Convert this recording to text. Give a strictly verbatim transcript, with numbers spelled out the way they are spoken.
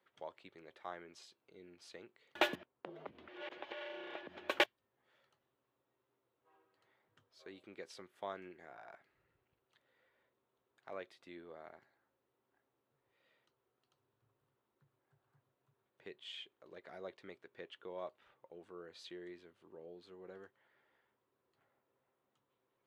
while keeping the time in, in sync. So you can get some fun, uh, I like to do uh, pitch, like I like to make the pitch go up over a series of rolls or whatever.